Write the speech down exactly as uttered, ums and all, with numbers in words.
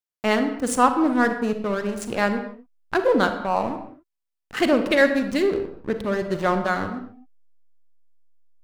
And, to soften the heart of the authorities, he added, "I will not fall." "I don't care if you do," retorted the gendarme.